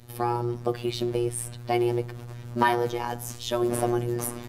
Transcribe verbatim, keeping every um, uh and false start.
from location-based dynamic mileage ads showing someone who's